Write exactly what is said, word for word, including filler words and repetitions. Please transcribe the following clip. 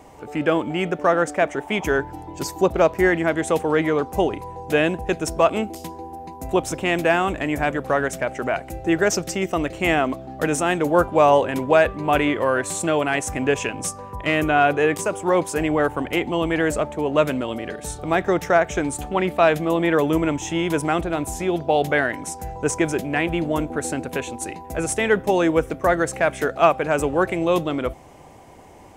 If you don't need the progress capture feature, just flip it up here and you have yourself a regular pulley. Then hit this button, flips the cam down, and you have your progress capture back. The aggressive teeth on the cam are designed to work well in wet, muddy, or snow and ice conditions. And uh, it accepts ropes anywhere from eight millimeters up to eleven millimeters. The Micro Traction's twenty-five millimeter aluminum sheave is mounted on sealed ball bearings. This gives it ninety-one percent efficiency. As a standard pulley with the progress capture up, it has a working load limit of